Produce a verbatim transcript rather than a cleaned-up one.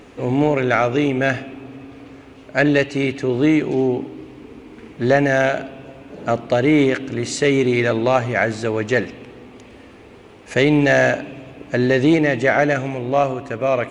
الأمور العظيمة التي تضيء لنا الطريق للسير إلى الله عز وجل، فإن الذين جعلهم الله تبارك